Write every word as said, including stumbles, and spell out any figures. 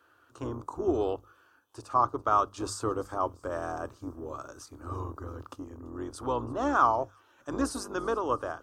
became cool to talk about just sort of how bad he was. You know, oh God, Keanu Reeves. Well, now, and this was in the middle of that.